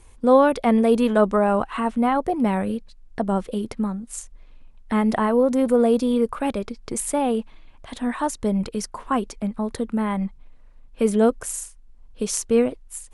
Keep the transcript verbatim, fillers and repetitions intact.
Lord and Lady Loughborough have now been married above eight months, and I will do the lady the credit to say that her husband is quite an altered man. His looks, his spirits,